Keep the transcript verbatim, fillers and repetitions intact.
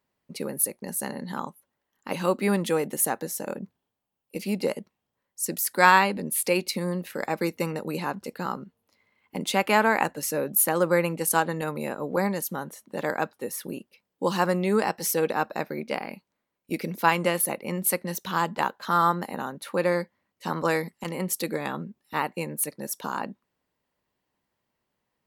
to In Sickness and in Health. I hope you enjoyed this episode. If you did, subscribe and stay tuned for everything that we have to come. And check out our episodes celebrating Dysautonomia Awareness Month that are up this week. We'll have a new episode up every day. You can find us at in sickness pod dot com and on Twitter, Tumblr, and Instagram at in sickness pod.